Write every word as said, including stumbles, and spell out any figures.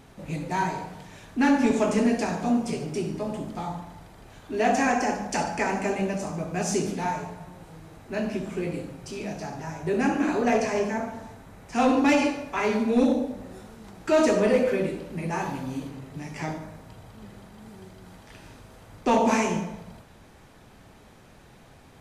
เห็นได้นั่นคือคอนเทนต์อาจารย์ต้องเจ๋งจริงต้องถูกต้องและถ้าอาจารย์จัดการการเรียนการสอนแบบแมสซีฟได้นั่นคือเครดิตที่อาจารย์ได้ดังนั้นมหาวิทยาลัยไทยครับถ้าไม่ไปมุกก็จะไม่ได้เครดิตในด้านอย่างนี้นะครับต่อไป